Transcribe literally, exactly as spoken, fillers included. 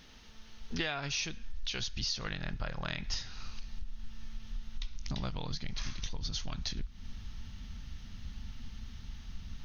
Yeah, I should just be sorting it by length. The level is going to be the closest one to